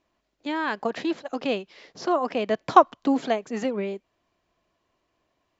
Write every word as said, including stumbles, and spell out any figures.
ya got three fl okay so okay the top two flags is it red